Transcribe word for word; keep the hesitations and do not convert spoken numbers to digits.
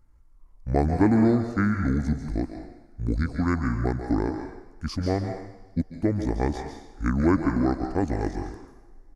মাংগালোৰৰ সেই নৌযুদ্ধত মহীশূৰে নিৰ্মাণ কৰা কিছুমান উত্তম জাহাজ হেৰুৱাই পেলোৱাৰ কথা জনা যায়।